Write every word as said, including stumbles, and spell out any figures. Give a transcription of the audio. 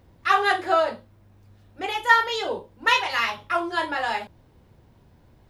เอาเงินคืนเมเนเจอร์ไม่อยู่ไม่เป็นไรเอาเงินมาเลย